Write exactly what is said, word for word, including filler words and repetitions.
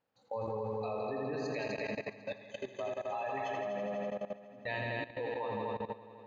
followed uh, with the scandal issued by Irish lawyer Daniel O'Connell.